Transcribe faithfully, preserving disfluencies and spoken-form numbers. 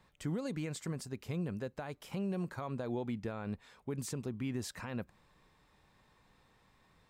to really be instruments of the kingdom, that thy kingdom come, thy will be done, wouldn't simply be this kind of